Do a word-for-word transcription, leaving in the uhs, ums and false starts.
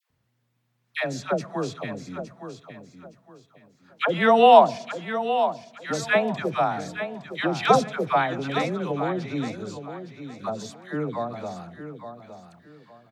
And such work on you. But you're washed, you're washed, you're sanctified, you're justified in the name of the Lord Jesus by the Spirit of our God.